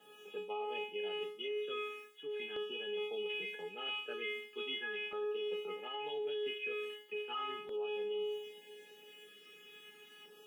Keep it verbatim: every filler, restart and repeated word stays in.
se bave i rade s djecom, sufinanciranje pomoćnika u nastavi, podizanje kvalitete programa u vrtiću, te samim ulaganjem